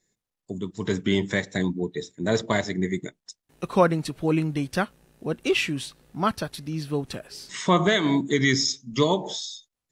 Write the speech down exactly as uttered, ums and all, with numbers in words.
of the voters being first-time voters, and that's quite significant. According to polling data, what issues matter to these voters? For them, it is jobs,